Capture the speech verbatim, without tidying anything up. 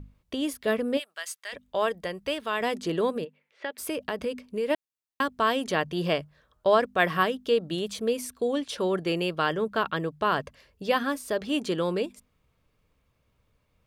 छत्तीसगढ़ में बस्तर और दंतेवाड़ा जिलों में सबसे अधिक निरक्षरता पाई जाती है और पढ़ाई के बीच में स्कूल छोड़ देने वालों का अनुपात यहाँ सभी जिलों में